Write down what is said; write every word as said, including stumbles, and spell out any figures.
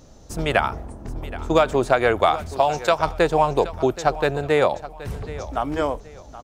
습니다. 추가 조사 결과 성적 학대 정황도 포착됐는데요. 남녀